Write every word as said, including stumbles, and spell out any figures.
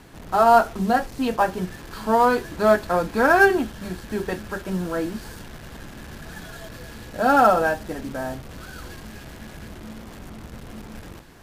Uh, let's see if I can try that again, you stupid frickin' race. Oh, that's gonna be bad.